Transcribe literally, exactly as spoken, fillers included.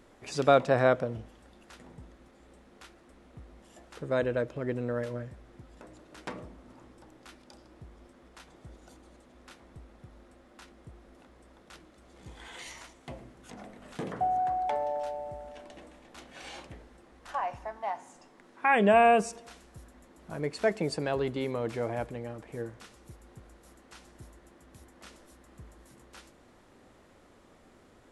is about to happen, provided I plug it in the right way. Hi, from Nest. Hi, Nest. I'm expecting some L E D mojo happening up here.